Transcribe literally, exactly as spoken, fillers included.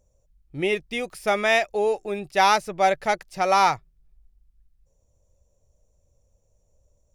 मृत्युक समय ओ उनचास बरखक छलाह।